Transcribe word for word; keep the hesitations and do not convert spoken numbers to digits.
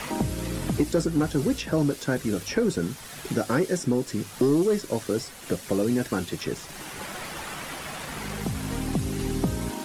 It doesn't matter which helmet type you have chosen, the I S Multi always offers the following advantages.